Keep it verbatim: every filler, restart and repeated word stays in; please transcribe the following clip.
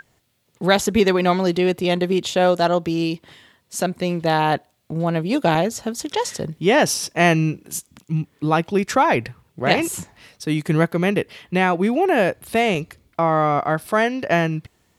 recipe that we normally do at the end of each show. That'll be something that one of you guys have suggested. Yes, and likely tried, right? Yes. So you can recommend it. Now, we want to thank our our friend and